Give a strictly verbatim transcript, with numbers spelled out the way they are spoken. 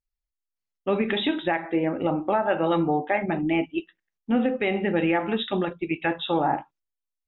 La ubicació exacta i l'amplada de l'embolcall magnètic no depèn de variables com l'activitat solar.